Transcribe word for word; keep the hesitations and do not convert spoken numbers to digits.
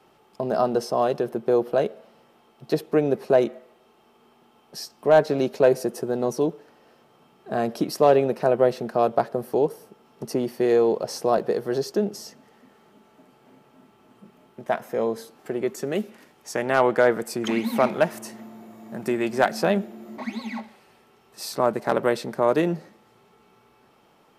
on the underside of the build plate. Just bring the plate gradually closer to the nozzle and keep sliding the calibration card back and forth until you feel a slight bit of resistance. That feels pretty good to me. So now we'll go over to the front left and do the exact same. Slide the calibration card in